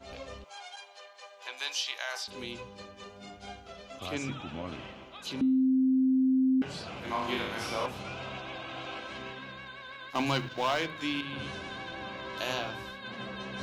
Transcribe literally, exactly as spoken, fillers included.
And then she asked me, can, can and I'll get it myself. I'm like, why the F?